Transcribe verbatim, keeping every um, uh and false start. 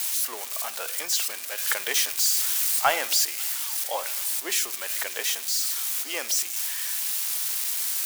flown under instrument met conditions, I M C, or visual met conditions, V M C.